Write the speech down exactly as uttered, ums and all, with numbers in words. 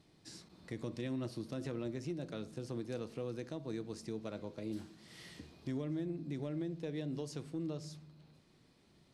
que contenían una sustancia blanquecina que al ser sometida a las pruebas de campo dio positivo para cocaína. Igualmente, igualmente habían doce fundas